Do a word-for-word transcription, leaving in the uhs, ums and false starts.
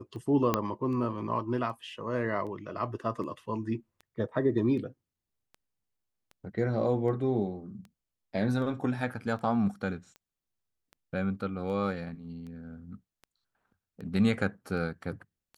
الطفولة لما كنا بنقعد نلعب في الشوارع والألعاب بتاعة الأطفال دي كانت حاجة جميلة. فاكرها اه برضو. ايام زمان كل حاجه كانت ليها طعم مختلف. فاهم انت اللي هو يعني آه، الدنيا كانت كانت